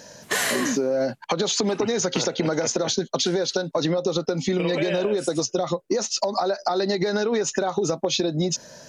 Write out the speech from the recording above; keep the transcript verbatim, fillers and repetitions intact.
Więc, e, chociaż w sumie to nie jest jakiś taki mega straszny, znaczy wiesz, ten, chodzi mi o to, że ten film nie generuje tego strachu. Jest on, ale, ale nie generuje strachu za pośrednictwem